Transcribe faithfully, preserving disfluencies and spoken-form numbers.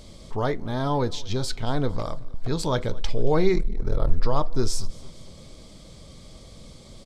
Right now, it's just kind of a, feels like a toy that I've dropped this